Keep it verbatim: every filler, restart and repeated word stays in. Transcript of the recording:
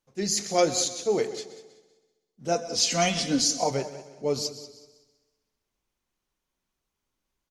this close to it, that the strangeness of it was